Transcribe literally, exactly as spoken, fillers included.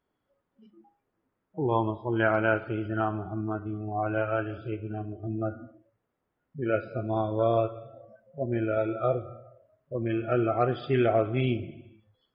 اللهم صل على سيدنا محمد وعلى آل سيدنا محمد ملء السماوات وملء الأرض وملء العرش العظيم